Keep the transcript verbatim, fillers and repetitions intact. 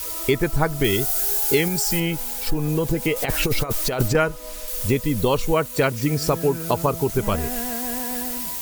এতে থাকবে এমসি শূন্য থেকে একশো সাত চার্জার, যেটি দশ ওয়াট চার্জিং সাপোর্ট অফার করতে পারে।